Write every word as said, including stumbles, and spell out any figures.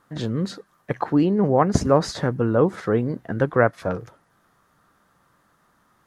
Legend: A queen once lost her beloved ring in the Grabfeld.